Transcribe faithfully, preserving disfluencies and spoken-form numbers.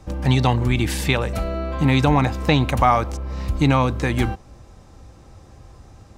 and you don't really feel it. You know, you don't want to think about, you know, the, your